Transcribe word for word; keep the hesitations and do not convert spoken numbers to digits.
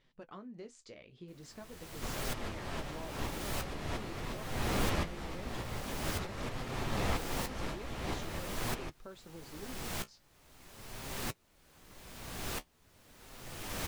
But on this day, he had discovered that his son had lost Percival's illusions.